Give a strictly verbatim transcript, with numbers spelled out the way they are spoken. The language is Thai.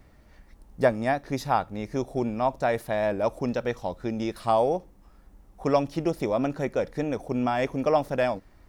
อย่างเนี้ยคือฉากนี้คือคุณนอกใจแฟนแล้วคุณจะไปขอคืนดีเขาคุณลองคิดดูสิว่ามันเคยเกิดขึ้นกับคุณไหมคุณก็ลองแสดงออก